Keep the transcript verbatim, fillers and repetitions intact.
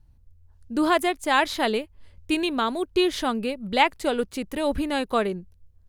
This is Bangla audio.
দুহাজার চার সালে তিনি মামুট্টির সঙ্গে ব্ল্যাক চলচ্চিত্রে অভিনয় করেন।